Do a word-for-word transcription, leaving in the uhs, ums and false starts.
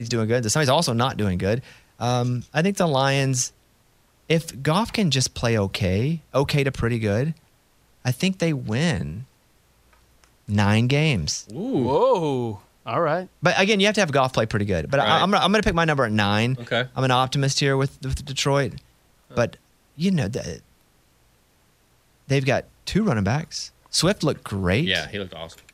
he's doing good. Somebody's also not doing good. Um, I think the Lions, if Goff can just play okay, okay to pretty good, I think they win nine games. Ooh. Whoa. All right. But again, you have to have Goff play pretty good. But right. I, I'm gonna, I'm going to pick my number at nine. Okay. I'm an optimist here with, with Detroit. But, you know, they've got two running backs. Swift looked great. Yeah, he looked awesome.